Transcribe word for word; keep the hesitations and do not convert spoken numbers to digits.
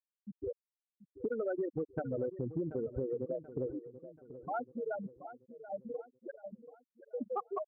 Solo vaya buscando el tiempo de juego de